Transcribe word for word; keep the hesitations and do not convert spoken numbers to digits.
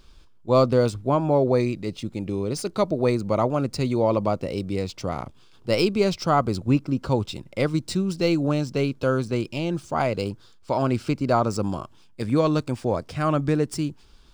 Well, there's one more way that you can do it. It's a couple ways, but I want to tell you all about the A B S Tribe. The A B S Tribe is weekly coaching every Tuesday, Wednesday, Thursday, and Friday for only fifty dollars a month. If you are looking for accountability,